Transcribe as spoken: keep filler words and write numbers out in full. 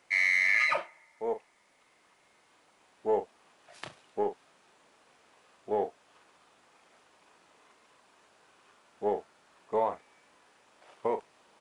Whoa. Whoa. Whoa. Whoa. Whoa. Go on. Whoa.